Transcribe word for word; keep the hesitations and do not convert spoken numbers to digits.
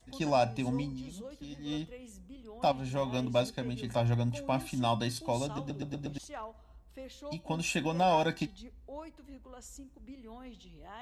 que lá tem um menino que ele tava jogando, basicamente, ele tava jogando tipo uma final da escola dele. E quando chegou na hora que